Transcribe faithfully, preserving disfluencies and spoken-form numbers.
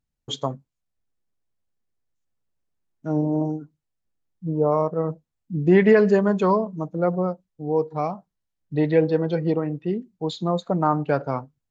पूछता हूँ। अम्म, यार डीडीएलजे में जो मतलब वो था, डीडीएलजे में जो हीरोइन थी उसमें उसका नाम क्या था?